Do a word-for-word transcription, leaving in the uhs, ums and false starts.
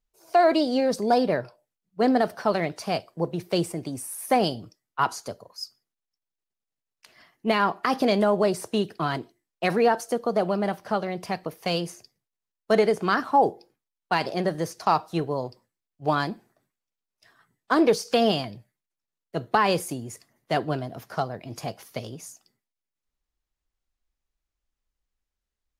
thirty years later, women of color in tech will be facing these same obstacles. Now, I can in no way speak on every obstacle that women of color in tech will face, but it is my hope by the end of this talk, you will, one, understand the biases that women of color in tech face.